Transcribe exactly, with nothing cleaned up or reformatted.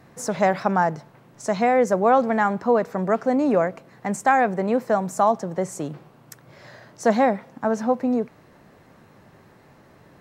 Suhair Hamad. Suhair is a world-renowned poet from Brooklyn, New York, and star of the new film Salt of the Sea. Suhair, I was hoping you